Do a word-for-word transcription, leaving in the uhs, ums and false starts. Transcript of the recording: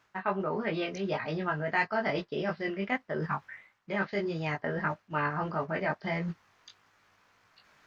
ta không đủ thời gian để dạy, nhưng mà người ta có thể chỉ học sinh cái cách tự học để học sinh về nhà tự học mà không cần phải đi học thêm.